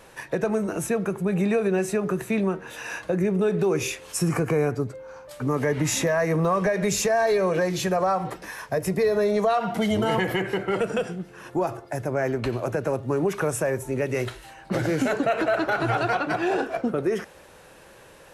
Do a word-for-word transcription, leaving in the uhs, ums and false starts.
Это мы на съемках в Могилеве, на съемках фильма «Грибной дождь». Смотри, какая я тут много обещаю, много обещаю, женщина-вамп. А теперь она и не вамп, и не нам. Вот, это моя любимая. Вот это вот мой муж, красавец-негодяй. Вот видишь?